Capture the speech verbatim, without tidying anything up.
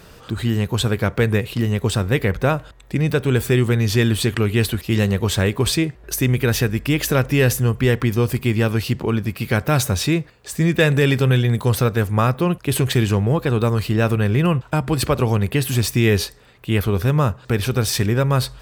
του χίλια εννιακόσια δεκαπέντε με χίλια εννιακόσια δεκαεπτά, την ήττα του Ελευθέριου Βενιζέλου στις εκλογές του χίλια εννιακόσια είκοσι, στη Μικρασιατική εκστρατεία στην οποία επιδόθηκε η διάδοχη πολιτική κατάσταση, στην ήττα εν τέλει των ελληνικών στρατευμάτων και στον ξεριζωμό εκατοντάδων χιλιάδων Ελλήνων από τις πατρογονικές τους εστίες. Και για αυτό το θέμα, περισσότερα στη σελίδα μας